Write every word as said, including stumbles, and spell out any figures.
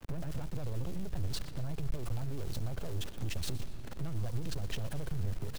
When I've got together a little independence, then I can pay for my meals and my clothes, we shall see. None that we dislike shall ever come here to it.